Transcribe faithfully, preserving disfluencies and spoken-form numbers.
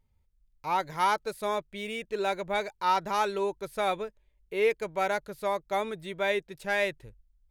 आघातसँ पीड़ित लगभग आधा लोकसभ एक बरखसँ कम जीबैत छथि।